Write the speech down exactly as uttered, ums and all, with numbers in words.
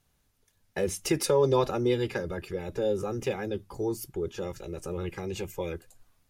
Als Tito Nordamerika überquerte, sandte er eine Grußbotschaft an das amerikanische Volk.